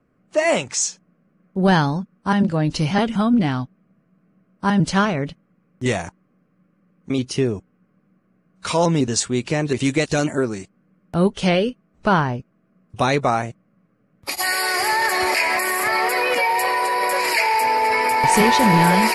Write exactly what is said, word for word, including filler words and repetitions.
Thanks. Well, I'm going to head home now. I'm tired. Yeah. Me too. Call me this weekend if you get done early. Okay, bye. Bye-bye. Station nine.